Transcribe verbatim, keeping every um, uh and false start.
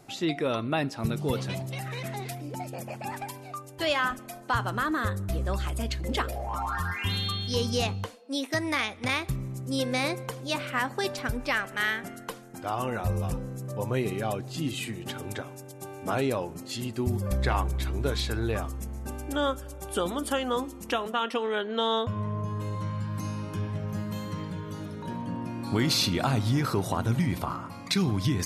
是一个漫长的过程。对呀，爸爸妈妈也都还在成长。爷爷，你和奶奶，你们也还会成长吗？当然了，我们也要继续成长，满有基督长成的身量。那怎么才能长大成人呢？为喜爱耶和华的律法昼夜